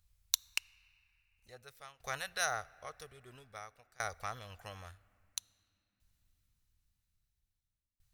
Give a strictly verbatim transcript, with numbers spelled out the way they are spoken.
Yɛdze fankwane da a ɔtɔ do du no baako kaa Kwame Nkrumah.